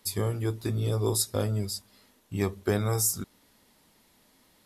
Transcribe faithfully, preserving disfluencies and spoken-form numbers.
Yo tenía doce años y apenas leía.